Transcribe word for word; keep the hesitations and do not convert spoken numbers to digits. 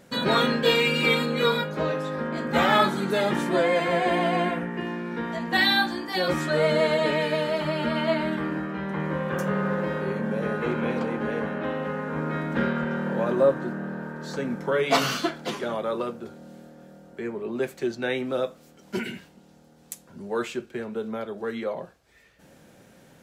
One day in your clutch, and thousands elsewhere, and thousands elsewhere. Amen, amen, amen. Oh, I love to sing praise to God. I love to be able to lift His name up and worship Him. Doesn't matter where you are.